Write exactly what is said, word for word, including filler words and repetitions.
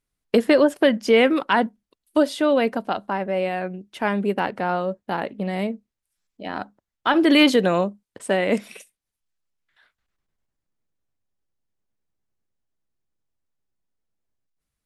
If it was for gym, I'd for sure wake up at five a m, try and be that girl that, you know, yeah. I'm delusional, so